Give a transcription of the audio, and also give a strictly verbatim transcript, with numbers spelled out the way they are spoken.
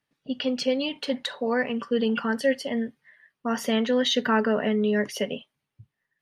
He continued to tour including concerts in Los Angeles, Chicago and New York City.